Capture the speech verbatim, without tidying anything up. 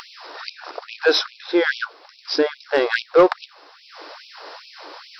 This here, same thing. I built